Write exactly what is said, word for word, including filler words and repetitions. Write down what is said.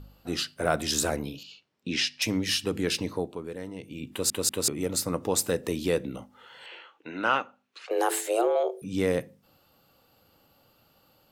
radiš, radiš za njih. I čim više dobiješ njihovo povjerenje i to, to, to jednostavno postajete jedno. Na, na filmu je